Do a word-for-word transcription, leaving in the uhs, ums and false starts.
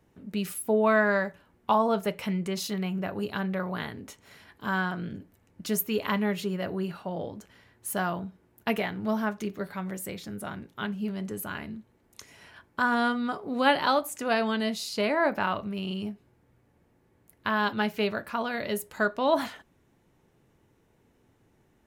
before all of the conditioning that we underwent, um, just the energy that we hold. So again, we'll have deeper conversations on, on human design. Um, what else do I want to share about me? Uh, my favorite color is purple.